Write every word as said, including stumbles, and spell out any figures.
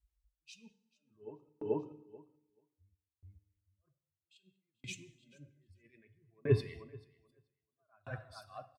لوگ لوگ ہونے سے ہونے سے راجا کے ساتھ